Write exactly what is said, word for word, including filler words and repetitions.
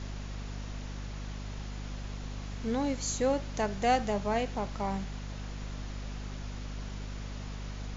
Ну и все тогда давай пока